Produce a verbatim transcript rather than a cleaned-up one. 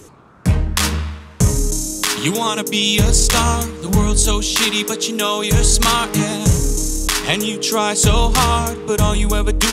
You wanna be a star, the world's so shitty, but you know you're smart, yeah. And you try so hard, but all you ever do